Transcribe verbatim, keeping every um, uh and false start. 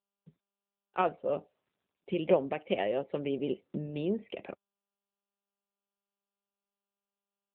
Alltså till de bakterier som vi vill minska på.